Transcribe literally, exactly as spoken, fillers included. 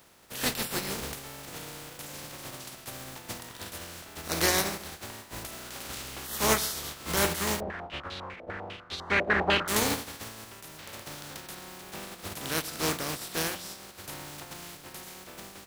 tricky for you. Again, first bedroom, second bedroom. Let's go downstairs.